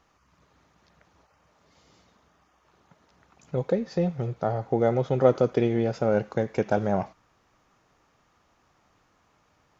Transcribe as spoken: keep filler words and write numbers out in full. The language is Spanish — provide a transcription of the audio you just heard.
Ok, sí, ah, juguemos un rato a trivia a ver qué, qué tal me va.